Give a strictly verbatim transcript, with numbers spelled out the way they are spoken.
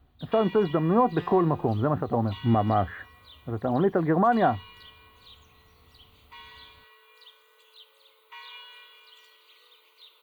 אפשר למצוא הזדמנויות בכל מקום, זה מה שאתה אומר. ממש. אז אתה ממליץ על גרמניה?